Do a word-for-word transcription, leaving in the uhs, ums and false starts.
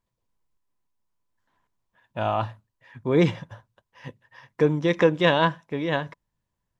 Rồi, quý cưng chứ, cưng chứ hả? Cưng chứ hả?